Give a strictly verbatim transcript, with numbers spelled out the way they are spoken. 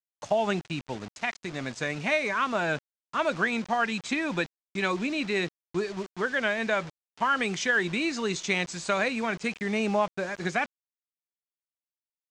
calling people and texting them and saying, hey, I'm a I'm a Green Party too, but, you know, we need to, we, we're going to end up harming Cheri Beasley's chances. So, hey, you want to take your name off the, because that's